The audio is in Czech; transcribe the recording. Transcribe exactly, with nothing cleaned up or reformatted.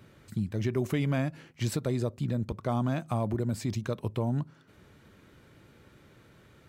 Takže doufejme, že se tady za týden potkáme a budeme si říkat o tom,